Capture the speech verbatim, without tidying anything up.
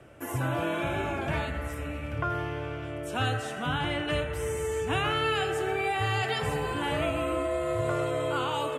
Touch my lips as red as flame. I'll